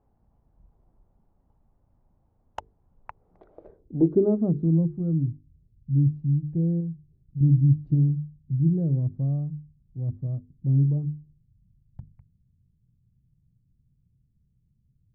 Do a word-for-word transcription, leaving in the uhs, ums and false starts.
Burkina Faso lɔ́fʉ́ɛ mʉ be shi kɛ́ be di tsɛŋ dílɛ wafá wafá kpaŋbá.